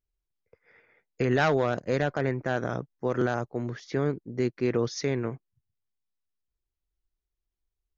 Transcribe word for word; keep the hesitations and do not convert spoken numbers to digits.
El agua era calentada por la combustión de queroseno.